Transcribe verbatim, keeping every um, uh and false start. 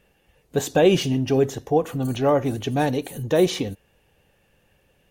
Vespasian enjoyed support from the majority of the Germanic and Dacian.